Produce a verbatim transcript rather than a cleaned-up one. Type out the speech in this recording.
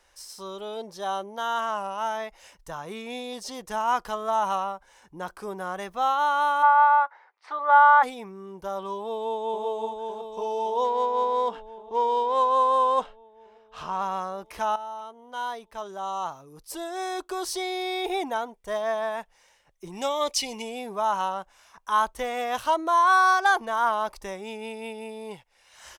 するんじゃない。大事だからなくなれば辛いんだろう。儚いから美しいなんて命には当てはまらなくていい。